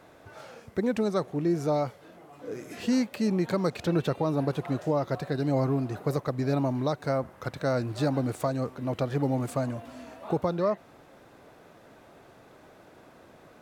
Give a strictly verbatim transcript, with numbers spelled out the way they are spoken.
Pengine tunaweza kuuliza, hiki ni kama kitendo cha kwanza ambacho kimekuwa katika jamii ya Warundi kuweza kukabidhiana mamlaka katika njia ambayo imefanywa na utaratibu ambao umefanywa. Kwa upande wako?